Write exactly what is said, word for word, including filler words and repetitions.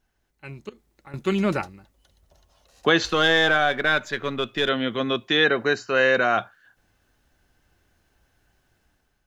Ant- Antonino Danna. Questo era, grazie condottiero mio condottiero, questo era